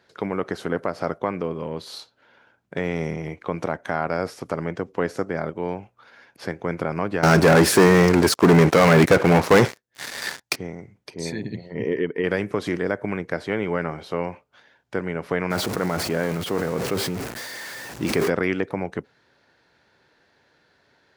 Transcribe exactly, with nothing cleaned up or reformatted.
como lo que suele pasar cuando dos eh, contracaras totalmente opuestas de algo se encuentran, ¿no? Ya, ya hice el descubrimiento de América, cómo fue, que, que Sí, e- era imposible la comunicación y bueno, eso terminó, fue en una supremacía de unos sobre otros y, y qué terrible como que